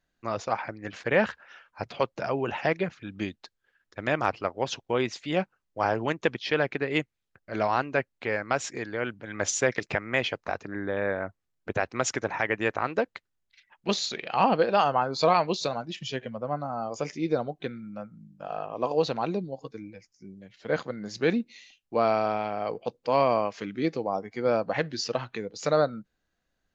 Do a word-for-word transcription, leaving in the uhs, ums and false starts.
صح من الفراخ، هتحط اول حاجه في البيض. تمام، هتلغوصه كويس فيها. وه- وانت بتشيلها كده ايه، لو عندك مس اللي هو المساك، الكماشه بتاعت ال... بتاعت مسكه الحاجه ديت عندك. بص اه بقى، لا مع- بصراحه بص انا ما عنديش مشاكل ما دام انا غسلت ايدي، انا ممكن الغوص يا معلم واخد ال- الفراخ بالنسبه لي و- واحطها في البيت، وبعد كده بحب الصراحه كده. بس انا